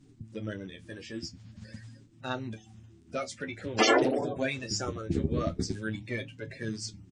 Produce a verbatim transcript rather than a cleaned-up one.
the moment it finishes. And that's pretty cool. I think the way this sound manager works is really good because